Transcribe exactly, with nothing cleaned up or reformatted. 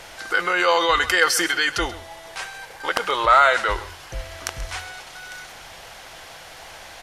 They know y'all going to K F C today too. Look at the line though.